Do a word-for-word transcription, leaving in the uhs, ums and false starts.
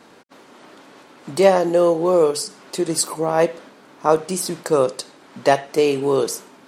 There are no words to describe how difficult that day was.